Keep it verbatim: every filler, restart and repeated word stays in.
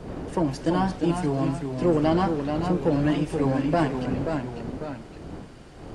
fångsterna ifrån trålarna som kommer ifrån banken.